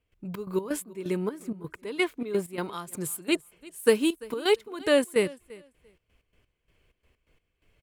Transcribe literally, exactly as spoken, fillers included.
بہٕ گوس دلہ منٛز مختلف میوزیم آسنہٕ سۭتۍ سیٚٹھاہ پٲٹھۍ متٲثر۔